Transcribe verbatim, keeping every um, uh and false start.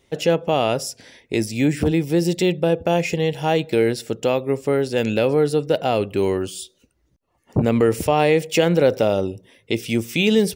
Racha Pass is usually visited by passionate hikers, photographers, and lovers of the outdoors. Number five. Chandratal. If you feel inspired